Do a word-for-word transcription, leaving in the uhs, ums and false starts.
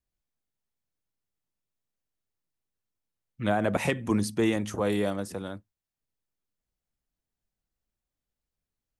لا انا بحبه نسبيا شوية مثلا.